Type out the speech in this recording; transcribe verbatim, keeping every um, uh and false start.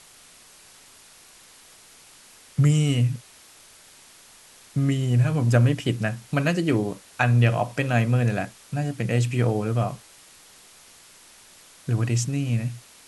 มีมีถ้าผมจำไม่ผิดนะมันน่าจะอยู่อันเดียวกับออปเพนไฮเมอร์นี่แหละน่าจะเป็น เอช บี โอ หรือเปล่าหรือว่าดิสนีย์นะ